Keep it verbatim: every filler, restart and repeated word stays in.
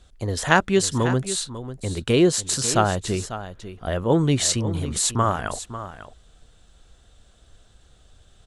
In his happiest moments, in the gayest society, I have only seen him smile.